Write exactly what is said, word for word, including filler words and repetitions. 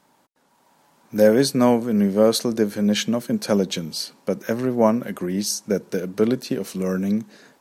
There is no universal definition of intelligence, but everyone agrees that the ability of learning